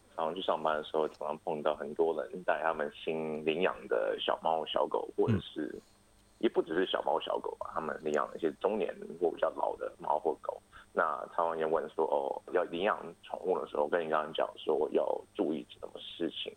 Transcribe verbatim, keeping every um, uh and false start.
早上去上班的时候，常常碰到很多人带他们新领养的小猫小狗，或者是、嗯、也不只是小猫小狗吧，他们领养一些中年或比较老的猫或狗。那常常也问说，哦，要领养宠物的时候，跟你刚刚讲说要注意什么事情。